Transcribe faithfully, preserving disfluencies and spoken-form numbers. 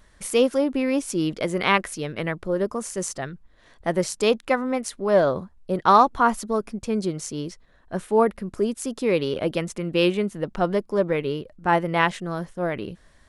safely be received as an axiom in our political system that the state governments will, in all possible contingencies, afford complete security against invasions of the public liberty by the national authority.